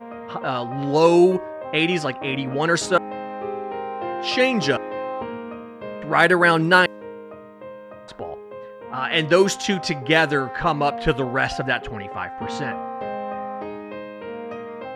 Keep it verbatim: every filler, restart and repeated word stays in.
uh, low eighties, like eighty-one or so. Changeup, right around ninety. Ball. Uh, and those two together come up to the rest of that twenty-five percent.